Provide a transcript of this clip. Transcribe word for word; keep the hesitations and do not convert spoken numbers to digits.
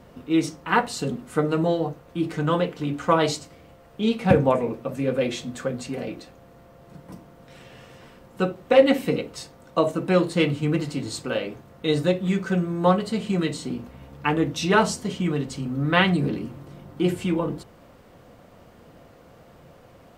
is absent from the more economically priced eco model of the Ovation twenty-eight. The benefit of the built-in humidity display is that you can monitor humidity and adjust the humidity manually if you want.